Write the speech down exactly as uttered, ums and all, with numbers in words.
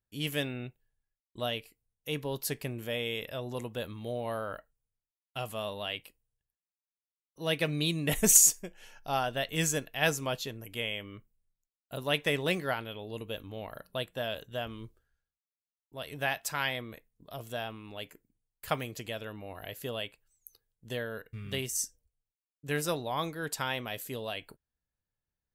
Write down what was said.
even like able to convey a little bit more of a like like a meanness uh that isn't as much in the game. Uh, like they linger on it a little bit more, like the them like that time of them like coming together more. I feel like they're mm. they there's a longer time, I feel like,